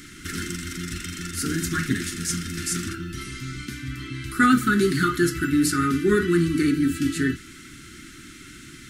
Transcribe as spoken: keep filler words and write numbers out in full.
So that's my connection to something this summer. Crowdfunding helped us produce our award-winning debut feature,